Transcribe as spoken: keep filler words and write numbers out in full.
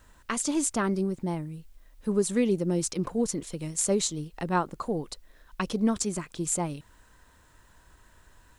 As to his standing with Mary, who was really the most important figure socially about the court, I could not exactly say.